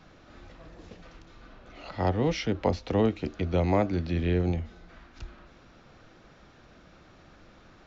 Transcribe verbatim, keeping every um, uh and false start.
Хорошие постройки и дома для деревни.